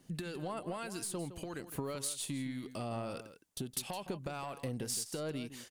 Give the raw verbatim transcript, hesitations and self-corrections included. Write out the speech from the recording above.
do, why, why is it so important for us to uh, to talk about and to study